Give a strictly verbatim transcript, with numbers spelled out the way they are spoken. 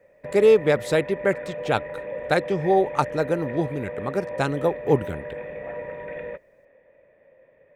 مےٚ کرییہِ وٮ۪ب سایٹہِ پٮ۪ٹھ تہِ چیک تتہِ ہوو اتھ لگن وُہ مِنٹ مگر تنہٕ گوٚو اوٚڑ گنٹہٕ۔